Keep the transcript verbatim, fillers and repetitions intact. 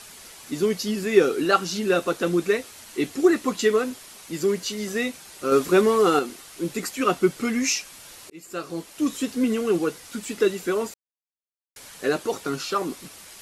ils ont utilisé euh, l'argile, la pâte à modeler. Et pour les Pokémon, ils ont utilisé euh, vraiment euh, une texture un peu peluche. Et ça rend tout de suite mignon et on voit tout de suite la différence. Elle apporte un charme